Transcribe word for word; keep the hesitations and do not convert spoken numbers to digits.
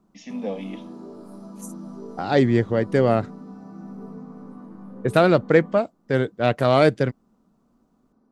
Difícil de oír. Ay, viejo, ahí te va. Estaba en la prepa, te, acababa de terminar